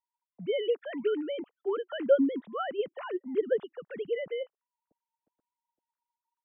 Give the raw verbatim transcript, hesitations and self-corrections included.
Delhi cantonment ஒரு cantonment வாரியத்தால் நிர்வகிக்கப்படுகிறது.